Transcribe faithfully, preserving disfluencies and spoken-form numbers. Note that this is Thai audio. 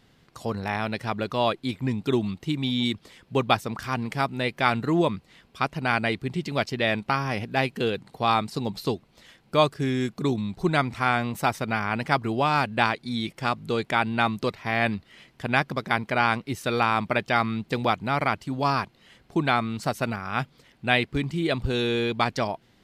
คนแล้วนะครับแล้วก็อีกหนึ่งกลุ่มที่มีบทบาทสำคัญครับในการร่วมพัฒนาในพื้นที่จังหวัดชายแดนใต้ได้เกิดความสงบสุขก็คือกลุ่มผู้นำทางศาสนานะครับหรือว่าดาอีครับโดยการนำตัวแทนคณะกรรมการกลางอิสลามประจำจังหวัดนราธิวาสผู้นำศาสนาในพื้นที่อำเภอบาเจาะ